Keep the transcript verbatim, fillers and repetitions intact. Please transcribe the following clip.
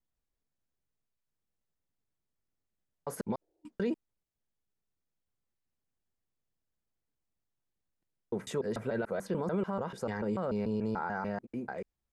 مصري. شوف شوف لا لا في المصري راح يعني يعني